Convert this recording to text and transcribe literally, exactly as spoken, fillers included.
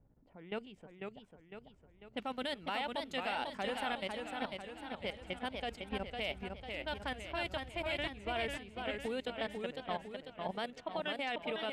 전력이 있었습니다. 전력이 있었습니다. 재판부는 마약 범죄가 다른 사람의 다른 사람의 다른 사람의 재산까지 위협해 심각한 사회적 폐해를 유발할 수 있음을 보여줬다는 점에서 엄한 처벌을 해야 할 필요가